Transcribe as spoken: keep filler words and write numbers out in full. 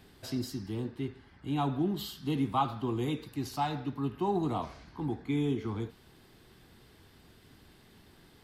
esse incidente em alguns derivados do leite que saem do produtor rural, como queijo,